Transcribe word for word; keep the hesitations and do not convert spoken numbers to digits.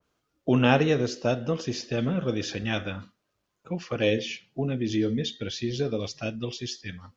Una àrea d'estat del sistema redissenyada, que ofereix una visió més precisa de l'estat del sistema.